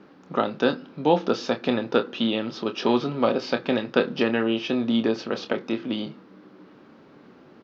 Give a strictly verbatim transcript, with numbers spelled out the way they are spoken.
Granted, both the second and third P Ms were chosen by the second and third generation leaders respectively.